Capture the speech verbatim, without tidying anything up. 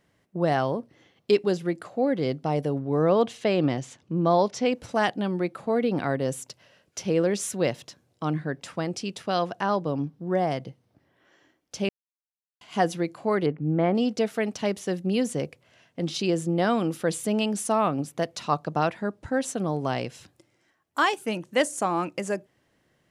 Well, it was recorded by the world-famous multi-platinum recording artist Taylor Swift on her twenty twelve album, Red. Taylor has recorded many different types of music, and she is known for singing songs that talk about her personal life. I think this song is a